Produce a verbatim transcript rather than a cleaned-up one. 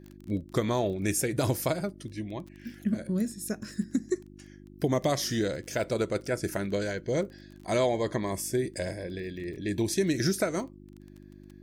ou comment on essaye d'en faire, tout du moins. Euh, oui, c'est ça. Pour ma part, je suis euh, créateur de podcast et fanboy Apple. Alors, on va commencer euh, les, les, les dossiers, mais juste avant,